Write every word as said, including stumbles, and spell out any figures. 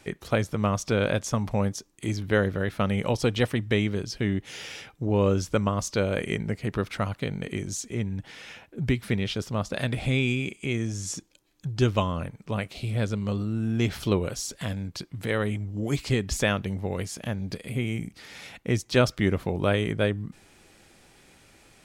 It plays the Master at some points, is very, very funny. Also, Jeffrey Beavers, who was the Master in The Keeper of Traken, is in Big Finish as the Master, and he is divine. Like, he has a mellifluous and very wicked sounding voice, and he is just beautiful. They they